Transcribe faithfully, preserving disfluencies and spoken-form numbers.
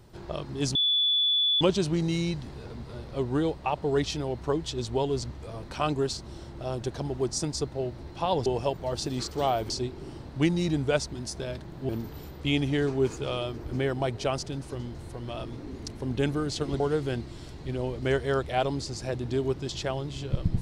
Um, as much as we need a real operational approach, as well as uh, Congress uh, to come up with sensible policy will help our cities thrive. See, we need investments that, when being here with uh, Mayor Mike Johnston from from um, from Denver is certainly supportive, and you know Mayor Eric Adams has had to deal with this challenge. Uh,